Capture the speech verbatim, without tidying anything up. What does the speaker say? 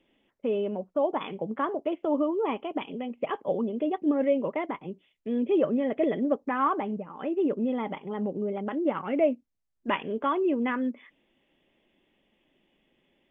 Thì một số bạn cũng có một cái xu hướng là các bạn đang sẽ ấp ủ những cái giấc mơ riêng của các bạn. Ừ, thí dụ như là cái lĩnh vực đó bạn giỏi, ví dụ như là bạn là một người làm bánh giỏi đi, bạn có nhiều năm